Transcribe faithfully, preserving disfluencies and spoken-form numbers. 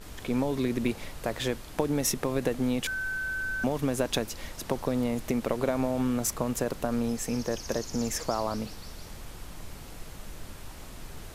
modlitby, takže poďme si povedať niečo. Môžeme začať spokojne tým programom, s koncertami, s interpretmi, s chválami.